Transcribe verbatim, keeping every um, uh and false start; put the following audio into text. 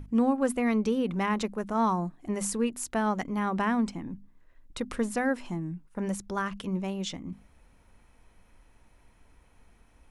Nor was there indeed magic withal in the sweet spell that now bound him, to preserve him from this black invasion.